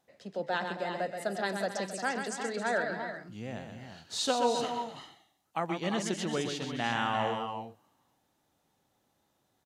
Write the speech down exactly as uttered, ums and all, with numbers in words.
people back again, but sometimes that takes time just to rehire them. Yeah. So, are we in a situation now